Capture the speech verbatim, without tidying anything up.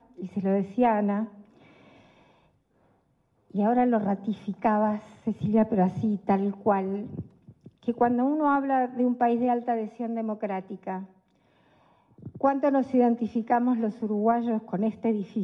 Y se lo decía Ana, y ahora lo ratificabas, Cecilia, pero así, tal cual, que cuando uno habla de un país de alta adhesión democrática, ¿cuánto nos identificamos los uruguayos con este edificio?